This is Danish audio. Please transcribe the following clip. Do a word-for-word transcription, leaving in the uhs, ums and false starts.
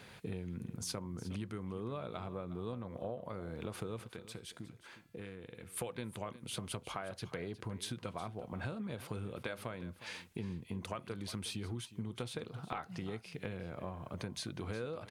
øh, som lige er blevet mødre, eller har været mødre nogle år, øh, eller fædre for den sags skyld, øh, får den drøm, som så peger tilbage på en tid, der var, hvor man havde mere frihed, og derfor en, en, en drøm, der ligesom siger, husk nu dig selv-agtig, ikke? Øh, og, og den tid, du havde, og